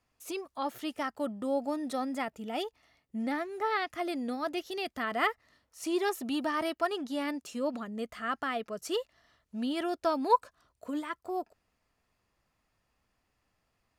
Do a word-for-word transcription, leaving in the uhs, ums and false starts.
पश्चिम अफ्रिकाको डोगोन जनजातिलाई नाङ्गा आँखाले नदेखिने तारा सिरस बीबारे पनि ज्ञान थियो भन्ने थाहा पाएपछि मेरो त मुख खुलाको